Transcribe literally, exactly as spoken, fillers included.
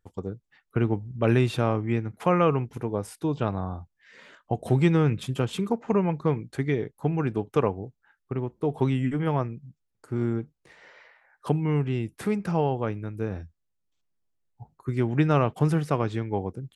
거든. 그리고 말레이시아 위에는 쿠알라룸푸르가 수도잖아. 어, 거기는 진짜 싱가포르만큼 되게 건물이 높더라고. 그리고 또 거기 유명한 그 건물이 트윈타워가 있는데, 어, 그게 우리나라 건설사가 지은 거거든.